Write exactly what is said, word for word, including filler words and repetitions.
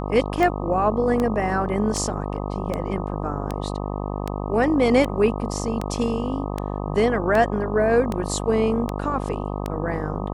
It kept wobbling about in the socket he had improvised. One minute we could see tea, then a rut in the road would swing coffee around.